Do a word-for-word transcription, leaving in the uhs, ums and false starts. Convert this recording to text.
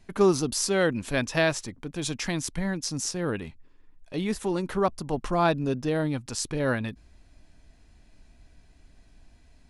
The article is absurd and fantastic, but there's a transparent sincerity, a youthful, incorruptible pride and the daring of despair in it.